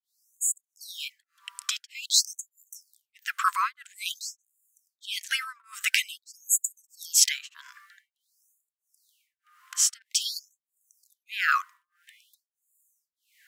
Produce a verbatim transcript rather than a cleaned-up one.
Detach the provided rooms. Gently remove the connections to the key station. Step ten. Way out.